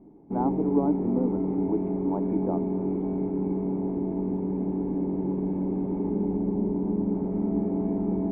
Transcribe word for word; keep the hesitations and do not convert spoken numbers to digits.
Now had arrived the moment in which it might be done.